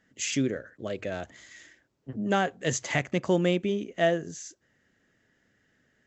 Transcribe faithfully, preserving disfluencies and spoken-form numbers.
shooter, like a not as technical maybe as